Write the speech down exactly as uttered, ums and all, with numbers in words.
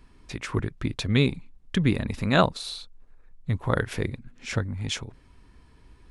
"Which would it be to me? To be anything else?" inquired Fagin, shrugging his shoulders.